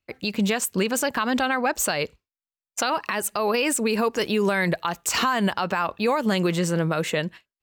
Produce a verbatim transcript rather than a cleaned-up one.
you can just leave us a comment on our website. So, as always, we hope that you learned a ton about your languages and emotion.